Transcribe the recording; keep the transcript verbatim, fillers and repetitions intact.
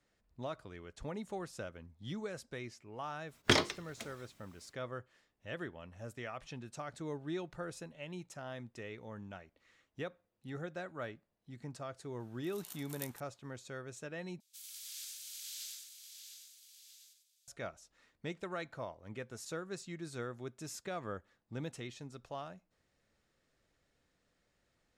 Luckily, with twenty-four seven U S-based live customer service from Discover, everyone has the option to talk to a real person anytime, day or night. Yep, you heard that right. You can talk to a real human in customer service at any time. Ask us. Make the right call and get the service you deserve with Discover. Limitations apply.